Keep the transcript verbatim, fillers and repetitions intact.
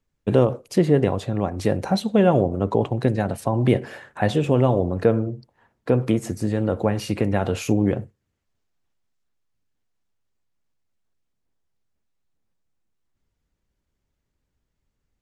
觉得这些聊天软件，它是会让我们的沟通更加的方便，还是说让我们跟跟彼此之间的关系更加的疏远？